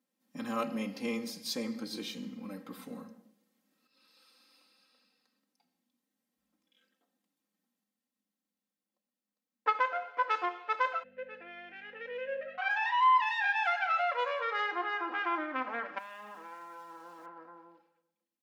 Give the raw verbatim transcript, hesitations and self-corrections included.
and how it maintains the same position when I perform.